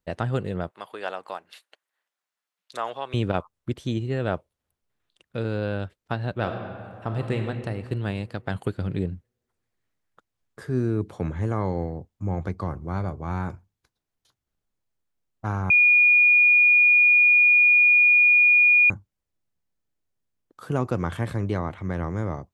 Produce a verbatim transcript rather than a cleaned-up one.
แต่ต้องให้คนอื่นแบบมาคุยกับเราก่อน น้องพอมีแบบวิธีที่จะแบบเออพัฒแบบทำให้ตัวเองมั่นใจขึ้นไหมกับการคุยกับคนอื่นคือผมให้เรามองไปก่อนว่าแบบว่าอ่าคือเราเกิดมาแค่ครั้งเดียวอะทำไมเราไม่แบบ